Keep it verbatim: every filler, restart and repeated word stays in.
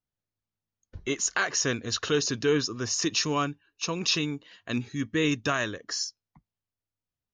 Its accent is close to those of the Sichuan, Chongqing and Hubei dialects.